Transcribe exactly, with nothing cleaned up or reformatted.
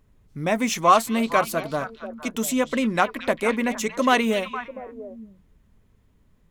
ਮੈਂ ਵਿਸ਼ਵਾਸ ਨਹੀਂ ਕਰ ਸਕਦਾ ਕਿ ਤੁਸੀਂ ਆਪਣੀ ਨੱਕ ਢੱਕੇ ਬਿਨਾਂ ਛਿੱਕ ਮਾਰੀ ਹੈ।